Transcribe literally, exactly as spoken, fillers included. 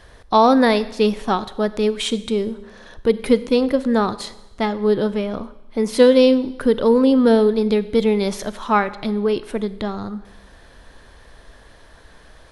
All night they thought what they should do, but could think of naught that would avail, and so they could only moan in their bitterness of heart and wait for the dawn.